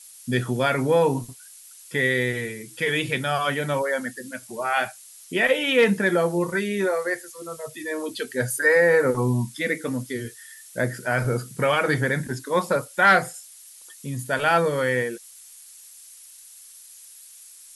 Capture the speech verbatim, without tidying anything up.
de jugar WoW, que, que dije, no, yo no voy a meterme a jugar. Y ahí entre lo aburrido, a veces uno no tiene mucho que hacer o quiere como que a- a- probar diferentes cosas, estás instalado el